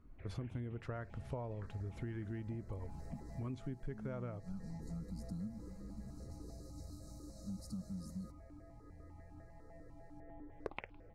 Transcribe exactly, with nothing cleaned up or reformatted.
There's something of a track to follow to the three degree depot. Once we pick that up, next up is the